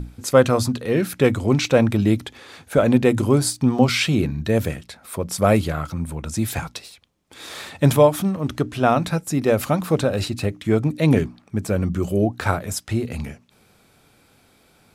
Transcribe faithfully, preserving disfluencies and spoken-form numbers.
zweitausendelf der Grundstein gelegt für eine der größten Moscheen der Welt. Vor zwei Jahren wurde sie fertig. Entworfen und geplant hat sie der Frankfurter Architekt Jürgen Engel mit seinem Büro K S P Engel.